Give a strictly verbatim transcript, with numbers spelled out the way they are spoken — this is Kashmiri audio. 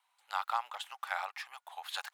ناکام گژھنُک خیال چھُ مےٚ خوفزدٕ